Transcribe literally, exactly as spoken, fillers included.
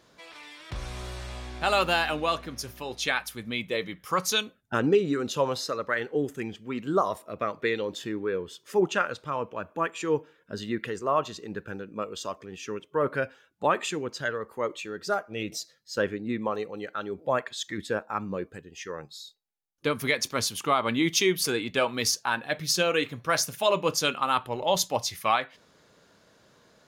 Hello there and welcome to Full Chat with me, David Prutton. And me, Ewan Thomas, celebrating all things we love about being on two wheels. Full Chat is powered by Bikesure. As the U K's largest independent motorcycle insurance broker, Bikesure will tailor a quote to your exact needs, saving you money on your annual bike, scooter and moped insurance. Don't forget to press subscribe on YouTube so that you don't miss an episode, or you can press the follow button on Apple or Spotify.